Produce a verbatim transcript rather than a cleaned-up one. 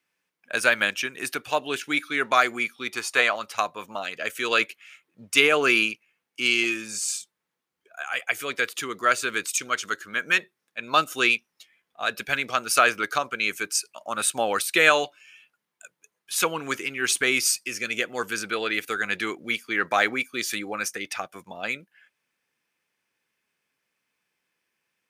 as I mentioned, is to publish weekly or bi-weekly to stay on top of mind. I feel like daily is, I, I feel like that's too aggressive. It's too much of a commitment. And monthly, uh, depending upon the size of the company, if it's on a smaller scale, someone within your space is going to get more visibility if they're going to do it weekly or bi-weekly. So you want to stay top of mind.